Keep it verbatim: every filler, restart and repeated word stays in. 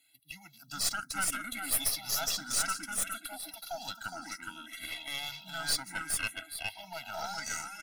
You would, the start time of the movie was listed exactly the start time of the Coca-Cola commercial. And, you know, so forth and so forth. Oh my god, oh my god.